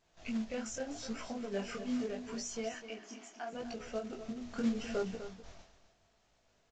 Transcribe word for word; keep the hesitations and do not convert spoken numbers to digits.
Une personne souffrant de la phobie de la poussière est-il amatophobe ou coniphobe?